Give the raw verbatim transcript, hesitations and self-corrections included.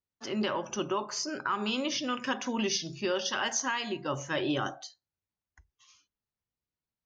in der orthodoxen, armenischen und katholischen Kirche als Heiliger verehrt.